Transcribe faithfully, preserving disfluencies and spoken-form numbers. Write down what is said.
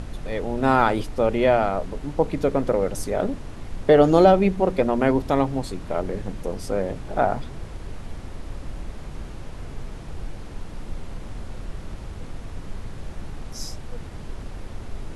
eh, una historia un poquito controversial, pero no la vi porque no me gustan los musicales, entonces, ah,